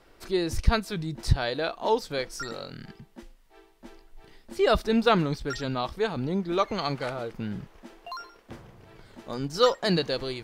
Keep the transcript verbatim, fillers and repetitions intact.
Jetzt kannst du die Teile auswechseln. Sieh auf dem Sammlungsbildschirm nach. Wir haben den Glockenanker erhalten. Und so endet der Brief.